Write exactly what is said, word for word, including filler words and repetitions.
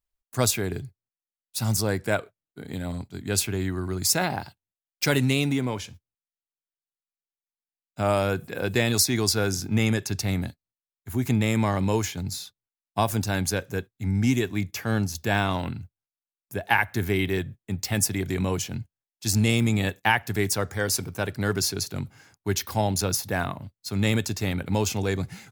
frustrated. Sounds like that, you know, yesterday you were really sad. Try to name the emotion. Uh, Daniel Siegel says, name it to tame it. If we can name our emotions, oftentimes that, that immediately turns down the activated intensity of the emotion. Just naming it activates our parasympathetic nervous system, which calms us down. So name it to tame it, emotional labeling.